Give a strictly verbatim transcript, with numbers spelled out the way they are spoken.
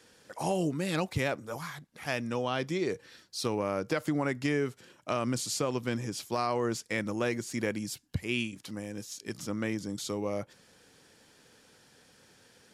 Oh man, okay, I, I had no idea. So uh, definitely want to give uh, Mister Sullivan his flowers and the legacy that he's paved. Man, it's it's amazing. So uh,